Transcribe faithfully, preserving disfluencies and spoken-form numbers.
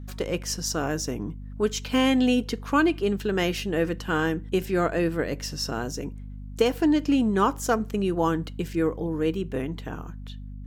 after exercising, which can lead to chronic inflammation over time if you're over-exercising. Definitely not something you want if you're already burnt out.